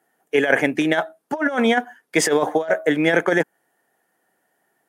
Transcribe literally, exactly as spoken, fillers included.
el Argentina-Polonia, que se va a jugar el miércoles